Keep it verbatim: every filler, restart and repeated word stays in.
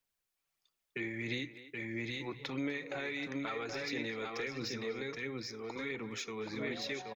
bibiri butume hari abazikeneye batari buzibone kubera ubushobozi buke